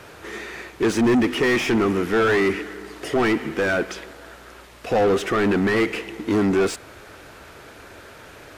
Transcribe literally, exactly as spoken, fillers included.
is an indication of the very point that Paul is trying to make in this